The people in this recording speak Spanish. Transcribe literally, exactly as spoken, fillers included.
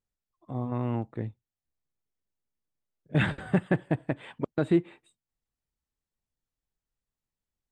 Ah, ok. Bueno, sí,